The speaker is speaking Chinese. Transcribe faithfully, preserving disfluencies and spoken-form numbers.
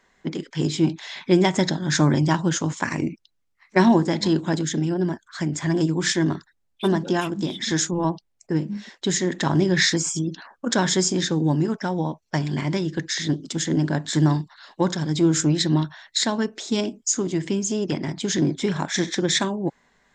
的一个培训，人家在找的时候，人家会说法语，然后我在这一块儿就是没有那么很强的一个优势嘛。那么是的，第二个点确实，是说，对，嗯就是找那个实习。我找实习的时候，我没有找我本来的一个职，就是那个职能，我找的就是属于什么稍微偏数据分析一点的，就是你最好是这个商务。